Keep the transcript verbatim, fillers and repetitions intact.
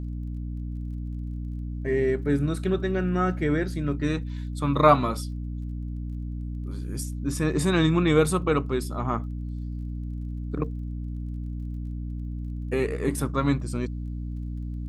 Eh, pues no es que no tengan nada que ver, sino que son ramas. Pues, Es, es- es en el mismo universo, pero pues, ajá. Pero, eh, exactamente, son